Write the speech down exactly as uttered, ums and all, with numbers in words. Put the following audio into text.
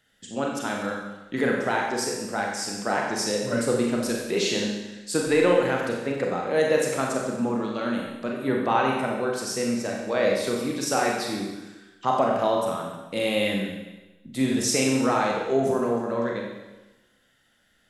one-timer, you're going to practice it and practice and practice it right. until it becomes efficient so they don't have to think about it. Right? That's a concept of motor learning, but your body kind of works the same exact way. So if you decide to hop on a Peloton and do the same ride over and over and over again,